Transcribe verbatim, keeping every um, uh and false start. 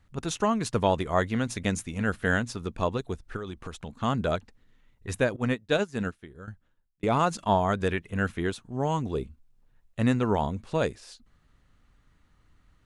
But the strongest of all the arguments against the interference of the public with purely personal conduct is that when it does interfere, the odds are that it interferes wrongly and in the wrong place.